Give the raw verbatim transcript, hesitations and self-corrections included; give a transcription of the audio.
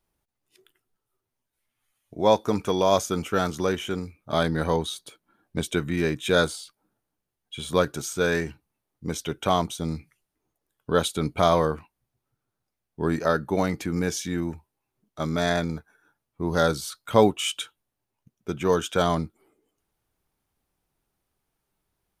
Welcome to Lost in Translation. I am your host, Mister V H S. Just like to say, Mister Thompson, rest in power. We are going to miss you, a man who has coached the Georgetown